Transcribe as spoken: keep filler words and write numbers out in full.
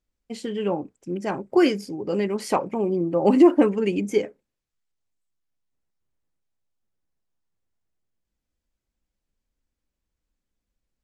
是这种怎么讲贵族的那种小众运动，我就很不理解。